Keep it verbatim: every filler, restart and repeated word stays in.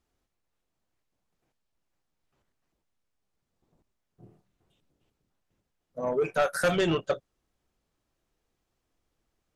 اه، وانت هتخمن وانت